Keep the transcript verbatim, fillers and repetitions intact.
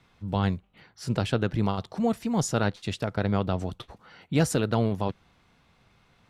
bani, sunt așa deprimat. Cum or fi, mă, săraci ăștia care mi-au dat votul? Ia să le dau un voucher.